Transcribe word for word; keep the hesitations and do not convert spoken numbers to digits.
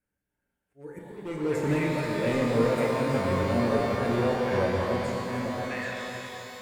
For everyday listening, A M or F M,